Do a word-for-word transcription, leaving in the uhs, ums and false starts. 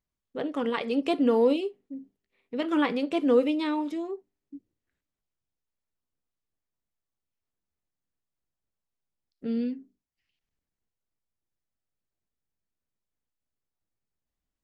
Vẫn còn lại những kết nối, vẫn còn lại những kết nối với nhau chứ. Ừ.